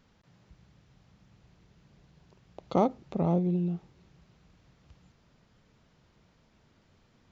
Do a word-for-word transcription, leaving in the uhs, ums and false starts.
как правильно